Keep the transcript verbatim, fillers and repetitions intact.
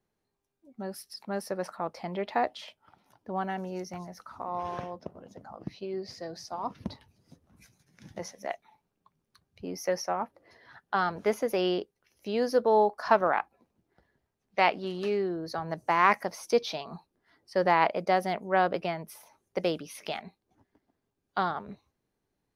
Most, most of us call Tender Touch. The one I'm using is called, what is it called? Fuse So Soft. This is it. Fuse So Soft. Um, this is a fusible cover-up that you use on the back of stitching so that it doesn't rub against the baby skin. Um,